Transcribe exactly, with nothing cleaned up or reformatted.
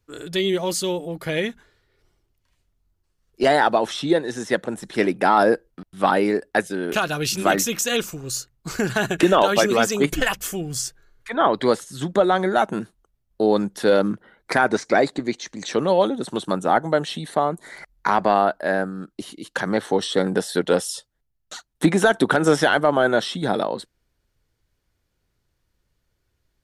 denke ich auch so, okay. Ja, ja, aber auf Skiern ist es ja prinzipiell egal, weil, also... Klar, da habe ich einen weil, X X L-Fuß. Genau, da habe ich einen riesigen richtig, Plattfuß. Genau, du hast super lange Latten. Und ähm, klar, das Gleichgewicht spielt schon eine Rolle, das muss man sagen beim Skifahren. Aber ähm, ich, ich kann mir vorstellen, dass du das... Wie gesagt, du kannst das ja einfach mal in der Skihalle aus.